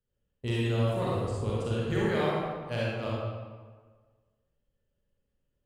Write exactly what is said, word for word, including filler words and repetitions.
in uh, front of us. But uh, here we are at uh,